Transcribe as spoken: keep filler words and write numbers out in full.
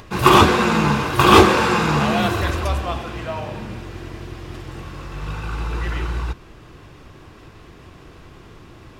voilà ce qui se passe par ce bilan.